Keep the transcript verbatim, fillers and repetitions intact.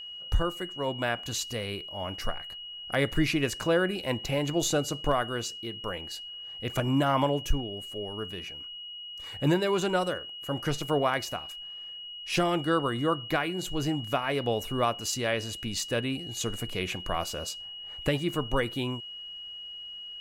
Perfect roadmap to stay on track. I appreciate its clarity and tangible sense of progress it brings. A phenomenal tool for revision. And then there was another from Christopher Wagstaff. Sean Gerber, your guidance was invaluable throughout the C I S S P study and certification process. Thank you for breaking